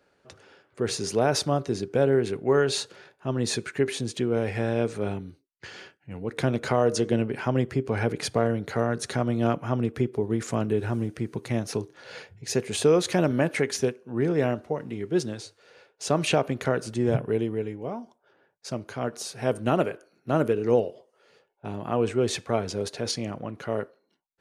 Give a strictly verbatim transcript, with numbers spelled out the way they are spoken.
versus last month? Is it better? Is it worse? How many subscriptions do I have? Um, you know, what kind of cards are going to be? How many people have expiring cards coming up? How many people refunded? How many people canceled, et cetera. So those kind of metrics that really are important to your business. Some shopping carts do that really, really well. Some carts have none of it, none of it at all. Um, I was really surprised. I was testing out one cart